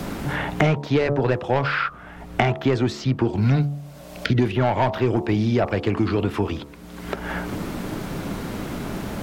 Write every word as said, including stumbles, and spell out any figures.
Inquiets pour des proches, inquiets aussi pour nous, qui devions rentrer au pays après quelques jours d'euphorie.